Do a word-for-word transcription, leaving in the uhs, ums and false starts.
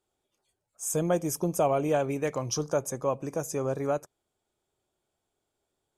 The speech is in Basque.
Zenbait hizkuntza-baliabide kontsultatzeko aplikazio berri bat.